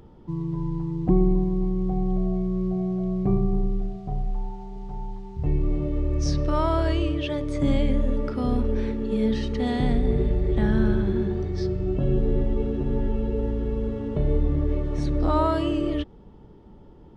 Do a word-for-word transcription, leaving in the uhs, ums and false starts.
Spojrzę tylko jeszcze raz. Spojrzę.